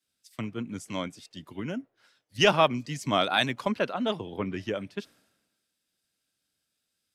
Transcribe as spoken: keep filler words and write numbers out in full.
Von Bündnis neunzig Die Grünen. Wir haben diesmal eine komplett andere Runde hier am Tisch.